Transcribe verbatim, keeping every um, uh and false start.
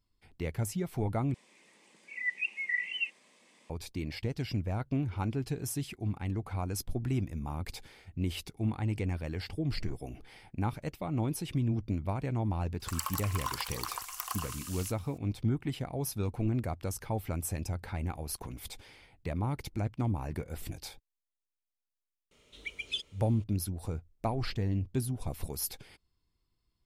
Der Kassiervorgang. Laut den städtischen Werken handelte es sich um ein lokales Problem im Markt, nicht um eine generelle Stromstörung. Nach etwa neunzig Minuten war der Normalbetrieb wiederhergestellt. Über die Ursache und mögliche Auswirkungen gab das Kaufland Center keine Auskunft. Der Markt bleibt normal geöffnet. Bombensuche, Baustellen, Besucherfrust.